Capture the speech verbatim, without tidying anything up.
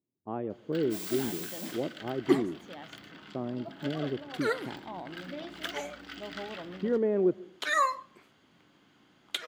I afraid Dingus what I do. Signed, Man with Two Cats. Dear Man with